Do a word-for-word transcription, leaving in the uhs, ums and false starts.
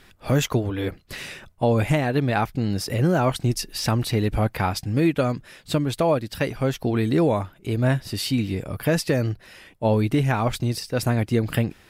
Højskole. Og her er det med aftenens andet afsnit, samtale-podcasten Mødt Om, som består af de tre højskoleelever, Emma, Cecilie og Christian. Og i det her afsnit, der snakker de omkring